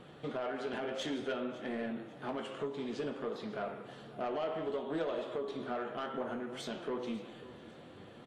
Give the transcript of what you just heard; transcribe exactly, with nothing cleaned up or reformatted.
powders and how to choose them and how much protein is in a protein powder. Uh, a lot of people don't realize protein powders aren't one hundred percent protein.